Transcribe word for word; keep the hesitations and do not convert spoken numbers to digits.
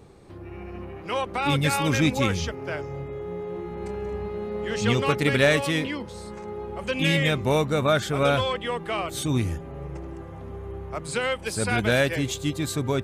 и не служите им. Не употребляйте имя Бога вашего в суе. Соблюдайте и чтите субботу